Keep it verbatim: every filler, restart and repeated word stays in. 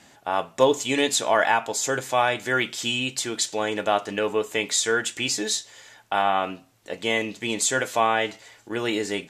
Uh, both units are Apple certified, very key to explain about the NovoThink Surge pieces. Um, again, being certified really is a